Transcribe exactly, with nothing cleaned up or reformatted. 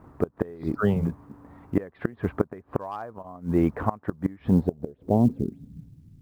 but they extreme. yeah extreme sports, but they thrive on the contributions of their sponsors.